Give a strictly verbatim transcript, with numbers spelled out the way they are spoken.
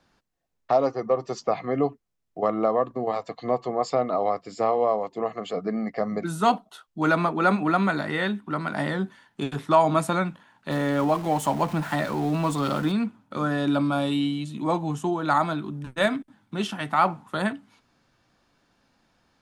هل هتقدروا تستحملوا، ولا برضو هتقنطوا مثلا او هتزهقوا او هتقولوا احنا مش قادرين نكمل؟ بالظبط. ولما ولما ولما العيال ولما العيال يطلعوا مثلا آه، واجهوا صعوبات من حياة وهم صغيرين، آه، لما يواجهوا سوق العمل قدام مش هيتعبوا، فاهم؟